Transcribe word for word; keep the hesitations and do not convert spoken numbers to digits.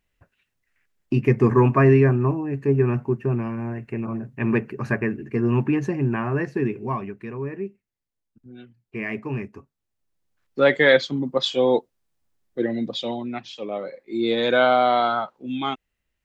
Y que tú rompas y digas, no, es que yo no escucho nada, es que no, no", en vez, que- o sea, que, que tú no pienses en nada de eso y digas, wow, yo quiero ver y- Ujú. qué hay con esto. ¿Sabes que eso me pasó, pero me pasó una sola vez? Y era un man.